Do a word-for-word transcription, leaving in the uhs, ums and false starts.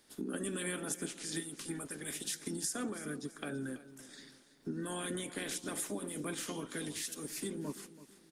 Они, наверное, с точки зрения кинематографической не самые радикальные, но они, конечно, на фоне большого количества фильмов